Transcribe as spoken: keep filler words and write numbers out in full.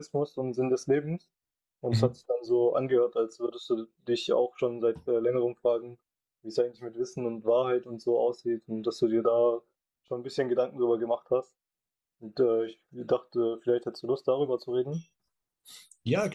und Sinn des Lebens. Und es hat sich dann so angehört, als würdest du dich auch schon seit äh, längerem fragen, wie es eigentlich mit Wissen und Wahrheit und so aussieht und dass du dir da schon ein bisschen Gedanken drüber gemacht hast. Und äh, ich dachte, vielleicht hättest du Lust, darüber zu reden. Ja,